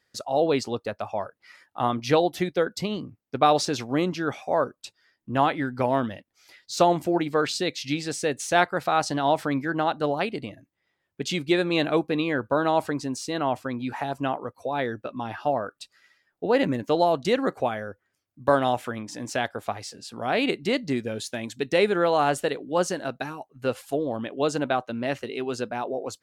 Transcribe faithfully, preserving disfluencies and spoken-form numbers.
always looked at the heart. Um, Joel two thirteen, the Bible says, rend your heart, not your garment. Psalm forty, verse six, Jesus said, sacrifice and offering you're not delighted in, but you've given me an open ear. Burnt offerings and sin offering you have not required, but my heart. Well, wait a minute. The law did require burnt offerings and sacrifices, right? It did do those things, but David realized that it wasn't about the form. It wasn't about the method. It was about what was